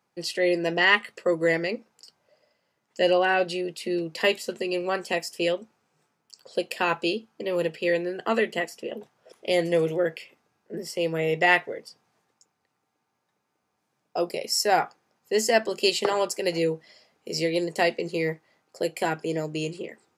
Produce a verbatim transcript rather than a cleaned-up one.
demonstrating the Mac programming that allowed you to type something in one text field, click copy, and it would appear in the other text field. And it would work in the same way backwards. Okay, so this application, all it's going to do is you're going to type in here, click copy, and it'll be in here.